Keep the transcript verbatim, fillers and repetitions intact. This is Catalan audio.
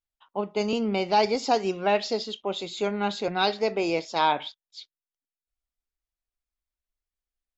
obtenint medalles a diverses exposicions nacionals de belles arts.